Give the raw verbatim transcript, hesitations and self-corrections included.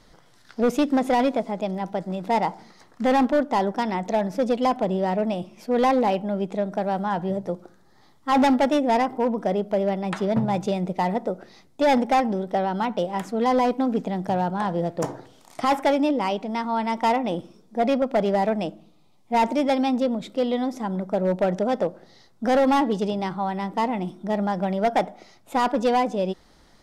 ઋષિત મસરાણી તથા તેમના પત્ની દ્વારા ધરમપુર તાલુકાના ત્રણસો જેટલા પરિવારોને સોલાર લાઇટનું વિતરણ કરવામાં આવ્યું હતું. આ દંપતી દ્વારા ખૂબ ગરીબ પરિવારના જીવનમાં જે અંધકાર હતો તે અંધકાર દૂર કરવા માટે આ સોલાર લાઇટનું વિતરણ કરવામાં આવ્યું હતું. ખાસ કરીને લાઇટ ના હોવાના કારણે ગરીબ પરિવારોને રાત્રિ દરમિયાન જે મુશ્કેલીઓનો સામનો કરવો પડતો હતો, ઘરોમાં વીજળી ના હોવાના કારણે ઘરમાં ઘણી વખત સાપ જેવા ઝેરી